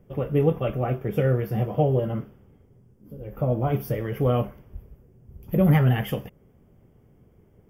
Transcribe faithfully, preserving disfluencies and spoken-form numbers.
They look like life preservers and have a hole in them. So they're called lifesavers. Well, I don't have an actual